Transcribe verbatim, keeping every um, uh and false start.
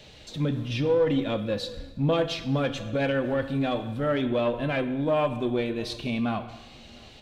majority of this. Much, much better, working out very well, and I love the way this came out.